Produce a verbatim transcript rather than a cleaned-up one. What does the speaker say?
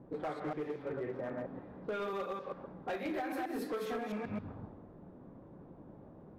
to talk to you for this time. So I did answer this question